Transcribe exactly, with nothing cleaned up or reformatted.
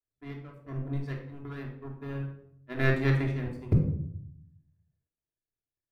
rate of companies acting to improve their energy efficiency.